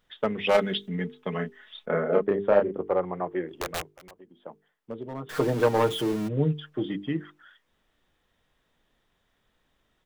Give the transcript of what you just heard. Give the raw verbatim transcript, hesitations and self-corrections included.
estamos já neste momento também uh, a pensar e preparar uma nova, uma nova, uma nova edição. Mas o balanço que fazemos é um balanço muito positivo.